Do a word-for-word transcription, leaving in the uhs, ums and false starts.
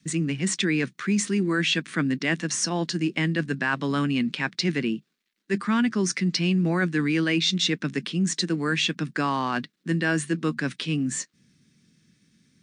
the history of priestly worship from the death of Saul to the end of the Babylonian captivity, the Chronicles contain more of the relationship of the kings to the worship of God than does the Book of Kings.